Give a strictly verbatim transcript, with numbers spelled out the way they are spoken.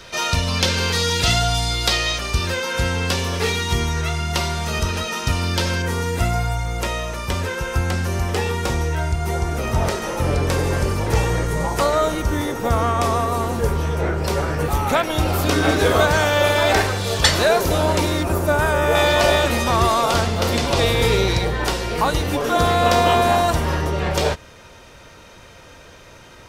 Coming to the right, there's no need to fight more today. All you people.